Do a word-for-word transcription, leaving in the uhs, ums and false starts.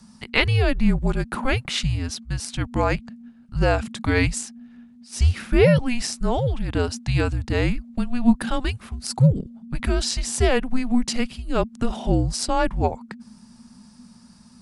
Any idea what a crank she is, Mister Bright? Laughed Grace. She fairly snarled at us the other day when we were coming from school because she said we were taking up the whole sidewalk.